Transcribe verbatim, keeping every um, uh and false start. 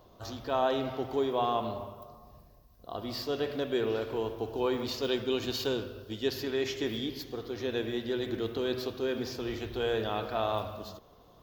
Říká jim pokoj vám. A výsledek nebyl jako pokoj, výsledek byl, že se vyděsili ještě víc, protože nevěděli, kdo to je, co to je, mysleli, že to je nějaká prostě